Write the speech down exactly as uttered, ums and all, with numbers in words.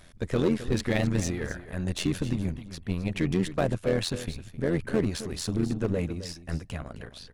The Caliph, his Grand Vizier, and the chief of the eunuchs, being introduced by the fair Safie, very courteously saluted the ladies and the calendars.